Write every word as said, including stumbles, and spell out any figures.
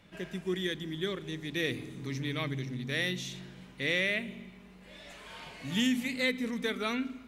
A categoria de melhor D V D dois mil e nove e dois mil e dez é Live at Rotterdam,